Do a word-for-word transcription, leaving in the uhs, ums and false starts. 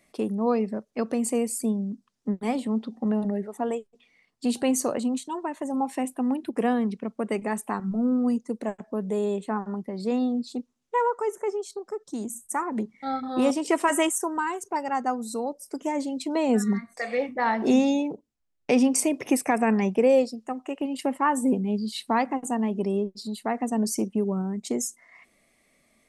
fiquei noiva, eu pensei assim, né, junto com o meu noivo, eu falei, a gente pensou, a gente não vai fazer uma festa muito grande para poder gastar muito, para poder chamar muita gente. É uma coisa que a gente nunca quis, sabe? E a Aham, gente ia fazer isso mais para agradar os outros do que a gente mesmo. isso é verdade. E a gente sempre quis casar na igreja, então o que que a gente vai fazer, né? A gente vai casar na igreja, a gente vai casar no civil antes.